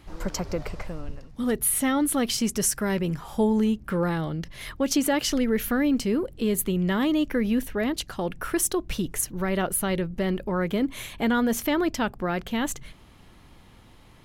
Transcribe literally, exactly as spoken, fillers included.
protected cocoon. Well, it sounds like she's describing holy ground. What she's actually referring to is the nine-acre youth ranch called Crystal Peaks right outside of Bend, Oregon. And on this Family Talk broadcast,